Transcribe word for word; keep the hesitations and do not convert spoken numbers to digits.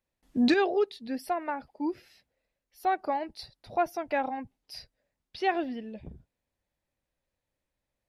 deux route de Saint-Marcouf, cinquante, trois cent quarante, Pierreville